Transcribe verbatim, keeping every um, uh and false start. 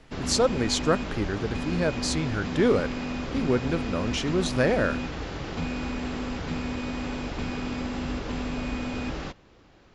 It suddenly struck Peter that if he hadn't seen her do it, he wouldn't have known she was there.